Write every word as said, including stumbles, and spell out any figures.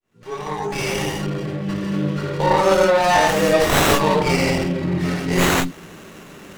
Broken. Order at it broken.